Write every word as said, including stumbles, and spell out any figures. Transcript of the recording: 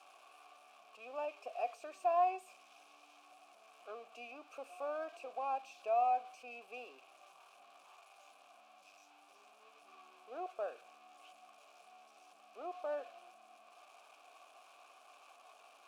Do you like to exercise? Or do you prefer to watch dog T V? Rupert. Rupert.